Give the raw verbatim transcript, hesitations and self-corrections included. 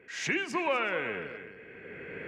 静え